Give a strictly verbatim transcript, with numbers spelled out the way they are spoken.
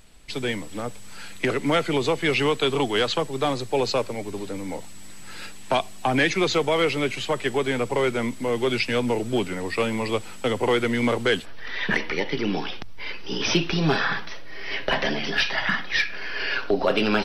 Što da ima, znate? Jer moja filozofija života je drugo. Ja svakog dana za pola sata mogu da budem na moru. Pa, a neću da se obavežem da ću svake godine da provedem godišnji odmor u Budvi, nego želim možda da ga provedem i u Marbelji. Ali, prijatelju moj, nisi ti mlad, pa da ne znaš šta radiš. U godinama